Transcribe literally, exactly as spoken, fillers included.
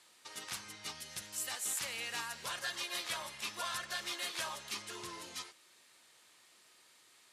Stasera guardami negli occhi, guardami negli occhi tu.